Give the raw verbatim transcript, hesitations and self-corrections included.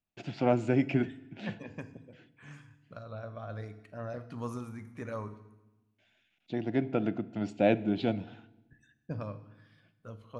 شُفت بسرعة إزاي كده؟ لا، لا عيب عليك، أنا لعبت puzzles دي كتير أوي. شكلك أنت اللي كنت مستعد مش أنا. آه، طب خ